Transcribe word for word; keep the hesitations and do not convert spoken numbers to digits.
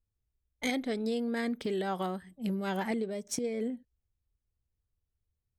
Ento nying man kiloko i mwaka alip acel